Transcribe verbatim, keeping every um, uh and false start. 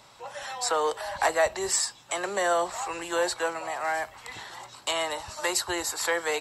So I got this in the mail from the U S government, right? And basically it's a survey